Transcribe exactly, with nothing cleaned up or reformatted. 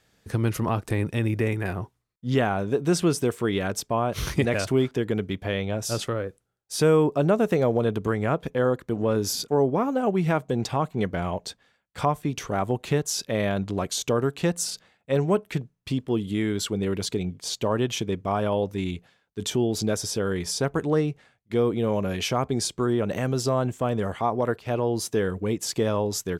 Come in from Octane any day now. Yeah, th- this was their free ad spot. yeah. Next week, they're going to be paying us. That's right. So another thing I wanted to bring up, Eric, was for a while now, we have been talking about coffee travel kits and like starter kits. And what could people use when they were just getting started? Should they buy all the, the tools necessary separately? Go, you know, on a shopping spree on Amazon, find their hot water kettles, their weight scales, their